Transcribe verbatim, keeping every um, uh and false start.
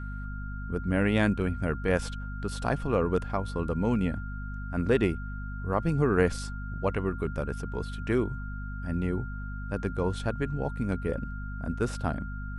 with Marianne doing her best to stifle her with household ammonia, and Liddy rubbing her wrists, whatever good that is supposed to do. I knew that the ghost had been walking again, and this time